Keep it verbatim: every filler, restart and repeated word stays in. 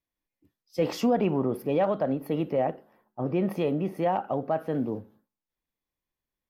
Sexuari buruz gehiagotan hitz egiteak audientzia indizea aupatzen du.